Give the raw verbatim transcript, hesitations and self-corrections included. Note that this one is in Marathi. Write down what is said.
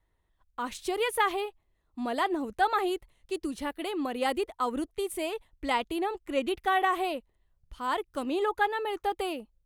आश्चर्यच आहे! मला नव्हतं माहीत की तुझ्याकडे मर्यादित आवृत्तीचे प्लॅटिनम क्रेडिट कार्ड आहे. फार कमी लोकांना मिळतं ते.